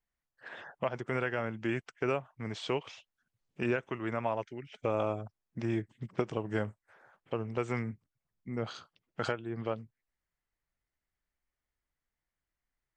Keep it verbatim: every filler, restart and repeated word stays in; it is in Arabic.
واحد يكون راجع من البيت كده من الشغل، ياكل وينام على طول، فدي بتضرب جامد. فلازم نخ... نخليه ينبان.